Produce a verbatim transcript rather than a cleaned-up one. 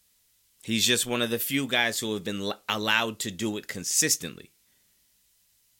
He's just one of the few guys who have been allowed to do it consistently.